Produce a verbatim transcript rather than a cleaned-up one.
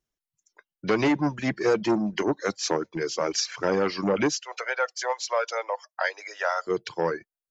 Daneben blieb er dem Druckerzeugnis als freier Journalist und Redaktionsleiter noch einige Jahre treu.